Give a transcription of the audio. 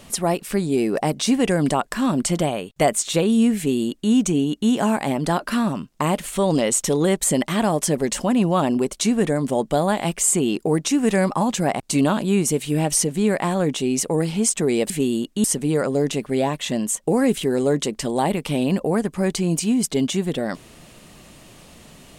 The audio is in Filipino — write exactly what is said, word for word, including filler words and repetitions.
It's right for you at Juvederm dot com today. That's J U V E D E R M dot com. Add fullness to lips in adults over twenty-one with Juvederm Volbella X C or Juvederm Ultra. Do not use if you have severe allergies or a history of V, severe allergic reactions, or if you're allergic to lidocaine or the proteins used in Juvederm.